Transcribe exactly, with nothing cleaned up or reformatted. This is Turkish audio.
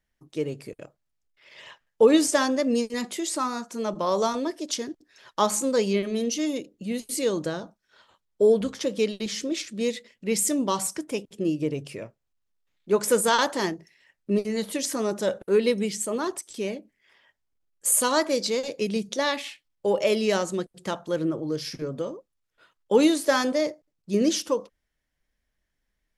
gerekiyor. O yüzden de minyatür sanatına bağlanmak için aslında yirminci yüzyılda oldukça gelişmiş bir resim baskı tekniği gerekiyor. Yoksa zaten minyatür sanatı öyle bir sanat ki sadece elitler o el yazma kitaplarına ulaşıyordu. O yüzden de geniş toplum